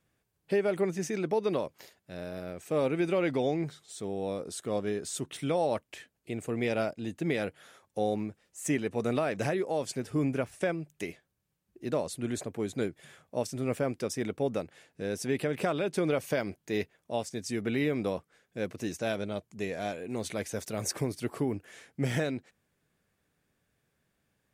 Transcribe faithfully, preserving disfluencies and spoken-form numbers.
Hej, välkommen till Sillypodden då. Eh, före vi drar igång så ska vi såklart informera lite mer om Sillypodden live. Det här är ju avsnitt hundrafemtio idag som du lyssnar på just nu. Avsnitt hundrafemtio av Sillypodden. Eh, så vi kan väl kalla det till hundrafemtio avsnittsjubileum då eh, på tisdag. Även att det är någon slags efterhandskonstruktion. Men